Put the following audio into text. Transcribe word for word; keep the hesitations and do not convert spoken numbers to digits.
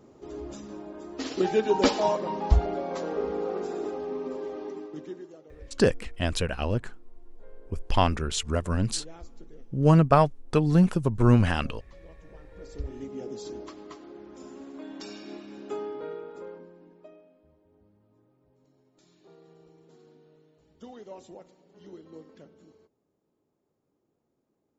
We give you the honor. We give you the adoration. Stick, answered Alec, with ponderous reverence. One about the length of a broom handle. Do with us what you alone can do.